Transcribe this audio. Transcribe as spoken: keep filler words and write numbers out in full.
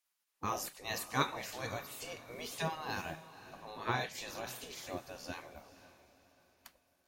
А з князьками йшли отці місіонери, допомагаючи зростіщувати землю.